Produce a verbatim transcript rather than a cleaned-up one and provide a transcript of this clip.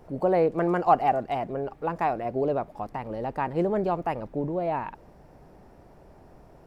กูก็เลยมันมันออดแอดออดแอดมันร่างกายออดแอดกูเลยแบบขอแต่งเลยละกันเฮ้ยแล้วมันยอมแต่งกับกูด้วยอ่ะ